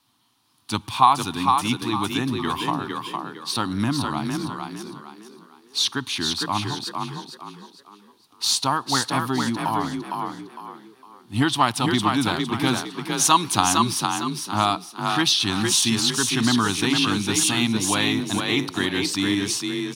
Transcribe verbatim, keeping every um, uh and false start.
depositing, depositing deeply within deeply your, within heart. your heart. Start memorizing, memorizing. Scriptures, Scriptures on hope. On hope. Start wherever, Start wherever you, are. you are. Here's why I tell Here's people to do that. Because, do because sometimes, sometimes uh, uh, Christians, Christians see Scripture memorization the same way an eighth grader sees